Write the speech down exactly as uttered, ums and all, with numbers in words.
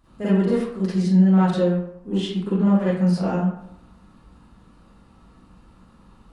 There were difficulties in the matter which he could not reconcile.